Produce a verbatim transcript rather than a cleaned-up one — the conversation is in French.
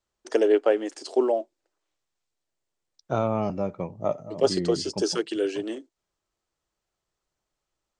qu'elle avait pas aimé, c'était trop lent. Ah, d'accord. Ah, Je sais ah, pas oui, si toi oui, aussi je c'était ça comprends. qui l'a gêné.